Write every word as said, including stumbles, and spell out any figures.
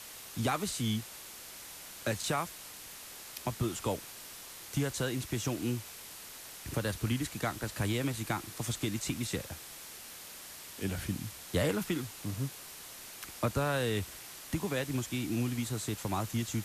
Jeg vil sige, at Scharf og Bødskov, de har taget inspirationen fra deres politiske gang, deres karrieremæssige gang, fra forskellige tv-serier. Eller film. Ja, eller film. Mm-hmm. Og der, øh, det kunne være, at de måske muligvis har set for meget fireogtyve